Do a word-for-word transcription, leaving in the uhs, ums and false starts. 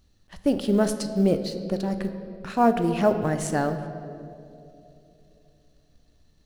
I think you must admit that I could hardly help myself.